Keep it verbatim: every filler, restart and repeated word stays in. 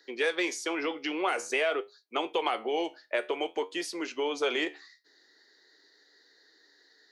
em dia é vencer um jogo de um a zero, não tomar gol, é, tomou pouquíssimos gols ali.